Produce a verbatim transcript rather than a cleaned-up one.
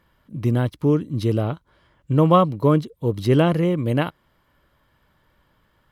ᱫᱤᱱᱟᱡᱽᱯᱩᱨ ᱡᱤᱞᱟ ᱱᱚᱵᱟᱵᱜᱚᱧᱡᱽ ᱩᱯᱚᱡᱮᱞᱟ ᱨᱮ ᱢᱮᱱᱟᱜ